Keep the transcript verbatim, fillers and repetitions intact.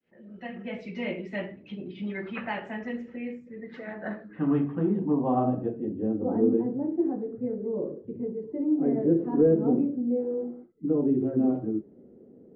Yes, you did. You said, can, can you repeat that sentence, please, through the chair? Can we please move on and get the agenda well, moving? I'd like to have the clear rules, because you're sitting here passing all these new... No, these are not new.